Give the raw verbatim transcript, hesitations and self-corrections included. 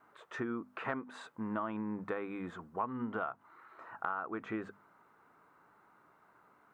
to Kemp's Nine Days Wonder, uh, which is